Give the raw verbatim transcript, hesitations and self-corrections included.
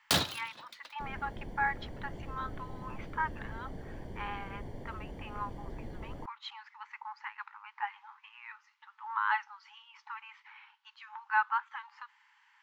E aí você tem mesmo que partir pra cima do Instagram. É, também tem alguns vídeos bem curtinhos que você consegue aproveitar ali no Reels e tudo mais, nos Stories, e divulgar bastante seu